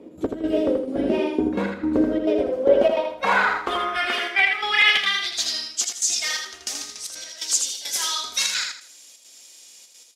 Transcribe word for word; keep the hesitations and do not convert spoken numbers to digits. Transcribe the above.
둥글게 둥글게 둥글게